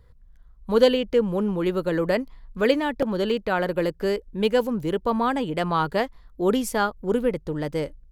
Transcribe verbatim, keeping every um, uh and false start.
முதலீட்டு முன்மொழிவுகளுடன் வெளிநாட்டு முதலீட்டாளர்களுக்கு மிகவும் விருப்பமான இடமாக ஒடிசா உருவெடுத்துள்ளது.